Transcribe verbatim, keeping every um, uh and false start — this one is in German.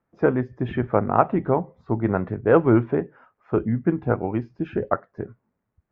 Rechtssozialistische Fanatiker, sogenannte Werwölfe, verüben terroristische Akte.